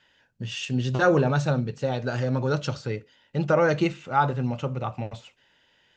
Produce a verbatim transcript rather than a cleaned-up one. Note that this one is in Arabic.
مش مش دولة مثلا بتساعد، لا هي مجهودات شخصية. انت رأيك كيف قعدة الماتشات بتاعت مصر؟